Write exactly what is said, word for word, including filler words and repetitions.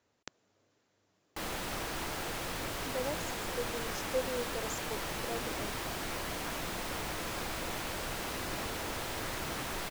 давай создадим историю гороскоп про грефа